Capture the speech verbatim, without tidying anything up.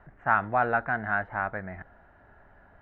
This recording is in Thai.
สามวันละกันฮะช้าไปไหมฮะ